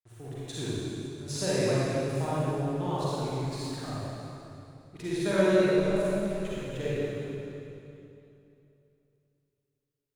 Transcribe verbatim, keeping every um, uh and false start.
forty-two. And say when you find your master is come, it is verily a perfect picture of Jacob.